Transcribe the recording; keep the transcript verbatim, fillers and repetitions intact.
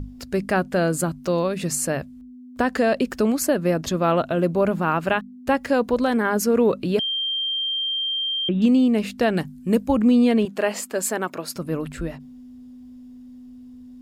odpykat za to, že se tak i k tomu se vyjadřoval Libor Vávra, tak podle názoru je jiný než ten nepodmíněný trest se naprosto vylučuje.